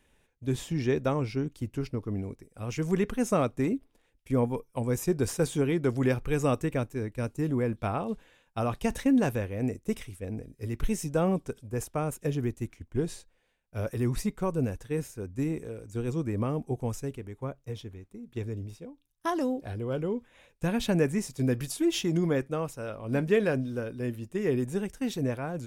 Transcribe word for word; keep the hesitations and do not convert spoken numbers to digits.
de sujets, d'enjeux qui touchent nos communautés. Alors, je vais vous les présenter, puis on va, on va essayer de s'assurer de vous les représenter quand, quand il ou elle parle. Alors, Catherine Lavarenne est écrivaine, elle est présidente d'Espace L G B T Q plus, euh, elle est aussi coordonnatrice des, euh, du réseau des membres au Conseil québécois L G B T. Bienvenue à l'émission. Allô. Allô, allô. Tara Chanadi, c'est une habituée chez nous maintenant. Ça, on aime bien la, la, l'inviter. Elle est directrice générale du